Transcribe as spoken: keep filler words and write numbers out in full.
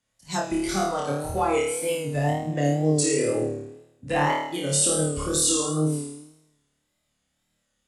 have become like a quiet thing that men will do that, you know, sort of preserve